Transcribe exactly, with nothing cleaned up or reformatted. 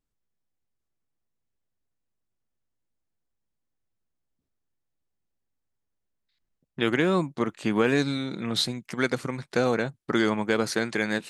Yo creo porque igual el- no sé en qué plataforma está ahora, porque como que ha pasado entre Netflix